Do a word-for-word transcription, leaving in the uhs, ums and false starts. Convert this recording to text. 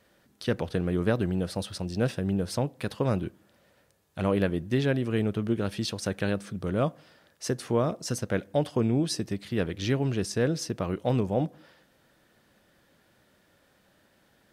qui a porté le maillot vert de mille neuf cent soixante-dix-neuf à mille neuf cent quatre-vingt-deux. Alors il avait déjà livré une autobiographie sur sa carrière de footballeur. Cette fois, ça s'appelle « Entre nous », c'est écrit avec Jérôme Gessel, c'est paru en novembre.